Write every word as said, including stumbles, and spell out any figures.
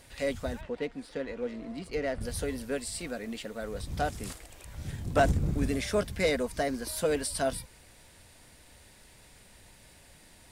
hedge while protecting soil erosion. In these areas, the soil is very severe initially while we are starting. But within a short period of time, the soil starts